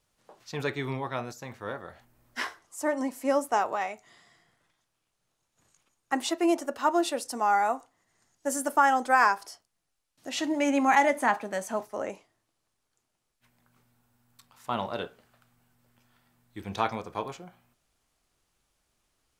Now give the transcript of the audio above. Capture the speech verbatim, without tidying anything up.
Seems like you've been working on this thing forever. Certainly feels that way. I'm shipping it to the publishers tomorrow. This is the final draft. There shouldn't be any more edits after this, hopefully. Final edit? You've been talking with the publisher?